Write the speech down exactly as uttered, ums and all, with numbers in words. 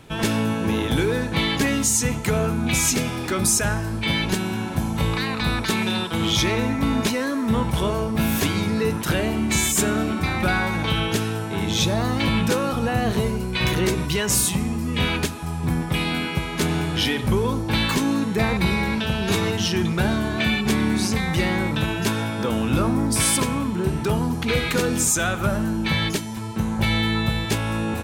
Mais le P c'est comme ci, comme ça. J'aime bien mon profil est très sympa. Et j'adore la récré bien sûr. J'ai beaucoup d'amis et je m'amuse bien. Dans l'ensemble donc l'école ça va.